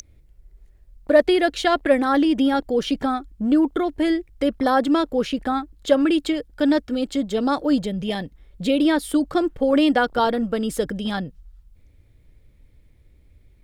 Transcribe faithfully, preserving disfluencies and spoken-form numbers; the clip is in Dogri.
प्रतिरक्षा प्रणाली दियां कोशिकां, न्यूट्रोफिल ते प्लाज्मा कोशिकां, चमड़ी च घनत्वें च जमा होई जंदियां न, जेह्‌ड़ियां सूखम फोड़ें दा कारण बनी सकदियां न।